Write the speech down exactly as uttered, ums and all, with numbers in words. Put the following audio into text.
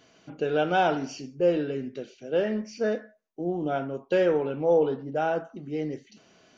Durante l'analisi delle interferenze, una notevole mole di dati viene filtrata.